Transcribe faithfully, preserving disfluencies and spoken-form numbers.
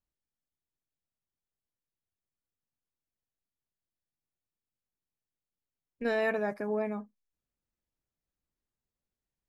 No, de verdad, qué bueno.